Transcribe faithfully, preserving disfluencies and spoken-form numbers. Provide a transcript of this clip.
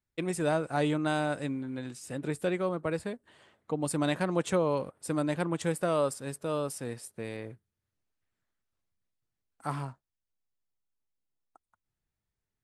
En mi ciudad hay una, en, en el centro histórico, me parece, como se manejan mucho, se manejan mucho estos, estos, este, ajá,